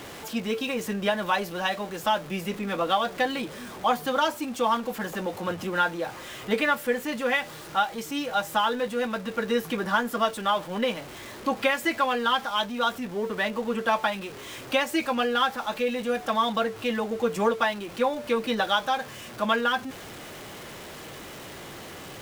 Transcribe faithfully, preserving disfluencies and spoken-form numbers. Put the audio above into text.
की देखी गई। सिंधिया ने बाईस विधायकों के साथ बीजेपी में बगावत कर ली और शिवराज सिंह चौहान को फिर से मुख्यमंत्री बना दिया। लेकिन अब फिर से जो है इसी साल में जो है मध्य प्रदेश के विधानसभा चुनाव होने हैं, तो कैसे कमलनाथ आदिवासी वोट बैंकों को जुटा पाएंगे, कैसे कमलनाथ अकेले जो है तमाम वर्ग के लोगों को जोड़ पाएंगे। क्यों? क्योंकि लगातार कमलनाथ